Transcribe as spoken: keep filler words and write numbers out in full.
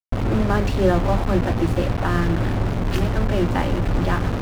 บางทีเราก็ควรปฏิเสธบ้างนะไม่ต้องเกรงใจทุกอย่าง